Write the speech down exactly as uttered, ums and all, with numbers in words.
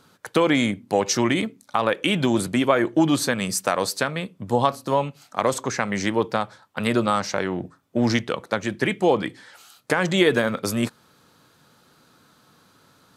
ktorí počuli, ale idúc bývajú udusení starosťami, bohatstvom a rozkošami života a nedonášajú úžitok. Takže tri pôdy. Každý jeden z nich